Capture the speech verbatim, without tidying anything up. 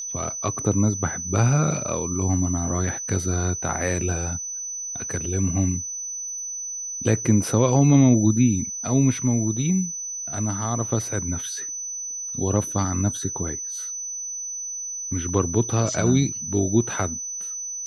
فاكتر ناس بحبها اقول لهم انا رايح كذا تعالى، اكلمهم. لكن سواء هم موجودين او مش موجودين، انا هعرف اسعد نفسي وارفع عن نفسي كويس. مش بربطها مثلا. قوي بوجود حد.